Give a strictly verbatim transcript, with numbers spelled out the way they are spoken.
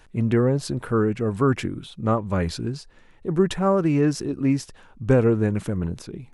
Endurance and courage are virtues, not vices, and brutality is, at least, better than effeminacy.